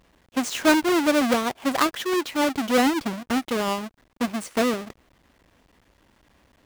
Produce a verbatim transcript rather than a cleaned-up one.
His trembling little yacht has actually tried to drown him, after all, and has failed.